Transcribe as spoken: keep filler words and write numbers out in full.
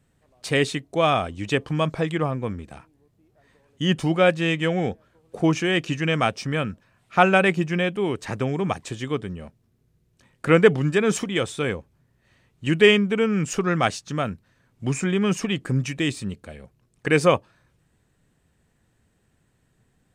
제식과 유제품만 팔기로 한 겁니다. 이 두 가지의 경우 코쇼의 기준에 맞추면 할랄의 기준에도 자동으로 맞춰지거든요. 그런데 문제는 술이었어요. 유대인들은 술을 마시지만 무슬림은 술이 금지돼 있으니까요. 그래서